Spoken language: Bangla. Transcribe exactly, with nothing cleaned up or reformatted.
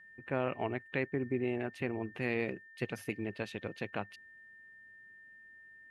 এখানকার অনেক টাইপের বিরিয়ানি আছে, এর মধ্যে যেটা সিগনেচার সেটা হচ্ছে কাচ্চি